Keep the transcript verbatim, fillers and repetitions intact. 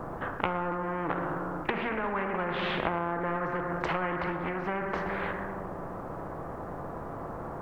Um, if you know English, uh, now is the time to use it.